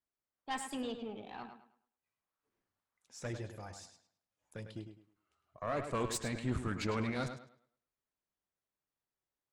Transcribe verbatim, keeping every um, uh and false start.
Best thing you can do. Sage advice. Thank you. All right, folks. Thank you for joining us.